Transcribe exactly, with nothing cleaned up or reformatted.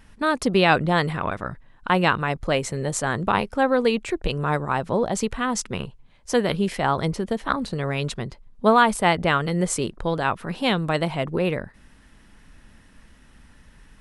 Not to be outdone, however, I got my place in the sun by cleverly tripping my rival as he passed me, so that he fell into the fountain arrangement, while I sat down in the seat pulled out for him by the head waiter.